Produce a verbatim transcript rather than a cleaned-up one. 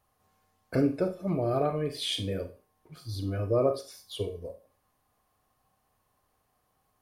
Anta tameɣra i tecniḍ ur tezmireḍ ara ad tt-tettuḍ?